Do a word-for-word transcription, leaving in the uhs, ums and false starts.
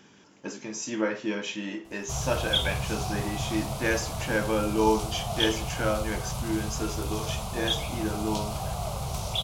As you can see right here, she is such an adventurous lady. She dares to travel alone, she dares to try out new experiences alone, she dares to eat alone.